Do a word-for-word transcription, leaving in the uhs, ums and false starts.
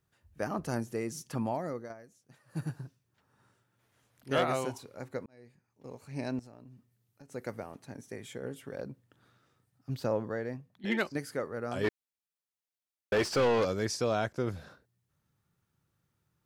Valentine's Day's tomorrow, guys. Yeah, I guess that's, I've got my little hands on. That's like a Valentine's Day shirt. It's red. I'm celebrating. You know, Nick's got red on. Are they still are they still active?